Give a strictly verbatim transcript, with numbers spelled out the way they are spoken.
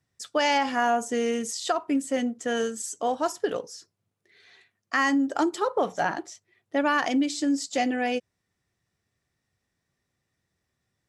warehouses, shopping centres or hospitals. And on top of that, there are emissions generated